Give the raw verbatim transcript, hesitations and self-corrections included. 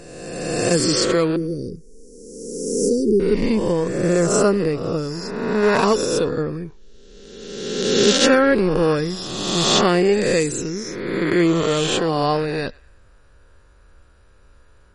as he strode on in their Sunday clothes, out so early. The charity boys, shining faces, greengrocer Lolliet.